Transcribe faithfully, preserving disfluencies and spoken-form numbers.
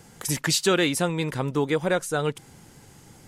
그, 그 시절에 이상민 감독의 활약상을